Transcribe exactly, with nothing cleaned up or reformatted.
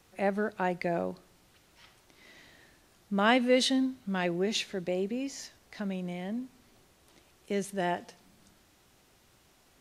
wherever I go. My vision, my wish for babies coming in is that